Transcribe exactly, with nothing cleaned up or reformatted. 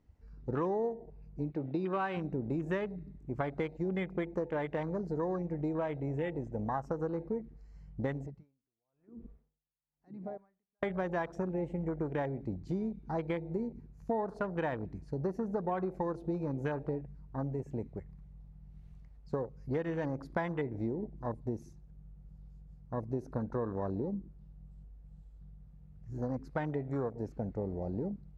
rho into dy into dz. If I take unit width at right angles, rho into dy dz is the mass of the liquid, density into volume, and if I multiply it by the acceleration due to gravity g, I get the force of gravity. So this is the body force being exerted on this liquid. So here is an expanded view of this of this control volume. This is an expanded view of this control volume.